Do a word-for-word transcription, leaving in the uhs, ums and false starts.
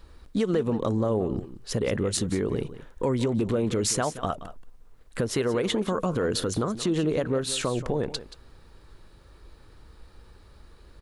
"You leave him alone," said Edward severely, "or you'll be blowing yourself up." Consideration for others was not usually Edward's strong point.